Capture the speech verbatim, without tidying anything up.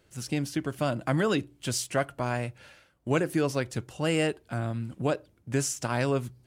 This game's super fun. I'm really just struck by what it feels like to play it, um, what this style of